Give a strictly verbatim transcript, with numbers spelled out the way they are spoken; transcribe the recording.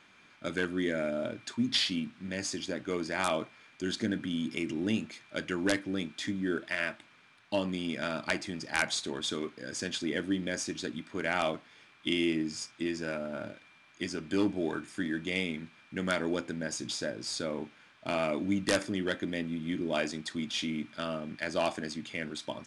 of every uh, tweet sheet message that goes out, there's going to be a link, a direct link to your app on the uh, iTunes App Store. So essentially, every message that you put out is is a is a billboard for your game, no matter what the message says. So uh, we definitely recommend you utilizing TweetSheet um, as often as you can responsibly.